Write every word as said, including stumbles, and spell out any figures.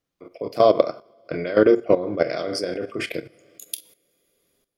Poltava, a narrative poem by Alexander Pushkin.